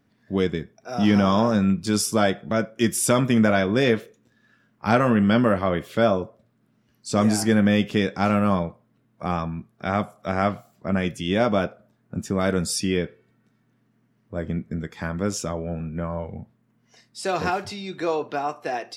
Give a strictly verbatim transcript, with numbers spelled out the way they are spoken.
with it, uh-huh. you know, and just like, but it's something that I lived. I don't remember how it felt. So I'm yeah. just going to make it, I don't know. Um, I have, I have an idea, but until I don't see it like in, in the canvas, I won't know. So if, how do you go about that?